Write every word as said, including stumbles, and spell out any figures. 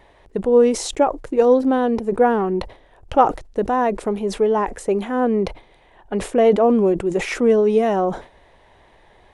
The boy struck the old man to the ground, plucked the bag from his relaxing hand, and fled onward with a shrill yell.